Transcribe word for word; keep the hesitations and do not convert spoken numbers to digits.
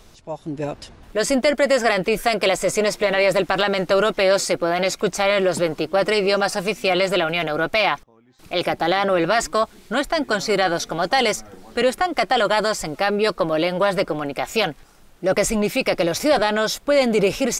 Los intérpretes garantizan que las sesiones plenarias del Parlamento Europeo se puedan escuchar en los veinticuatro idiomas oficiales de la Unión Europea. El catalán o el vasco no están considerados como tales, pero están catalogados en cambio como lenguas de comunicación, lo que significa que los ciudadanos pueden dirigirse